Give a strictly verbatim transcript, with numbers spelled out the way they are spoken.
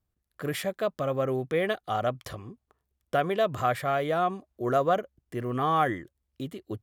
कृषकपर्वरूपेण आरब्धम्, तमिळभाषायाम् उळवर् तिरुनाळ् इति उच्यते।